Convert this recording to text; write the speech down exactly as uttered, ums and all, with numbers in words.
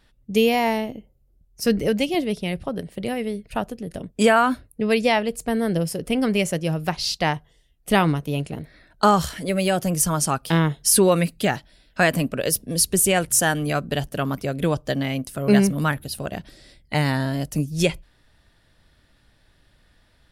Det så och det kanske vi kan göra i podden, för det har ju vi pratat lite om. Ja. Det var jävligt spännande och så tänk om det är så att jag har värsta traumat egentligen. Ja, oh, jo, men jag tänker samma sak. Uh. Så mycket har jag tänkt på det. Speciellt sen jag berättade om att jag gråter när jag inte får orgasm mm. och Marcus får det. Uh, jag tänkte jätte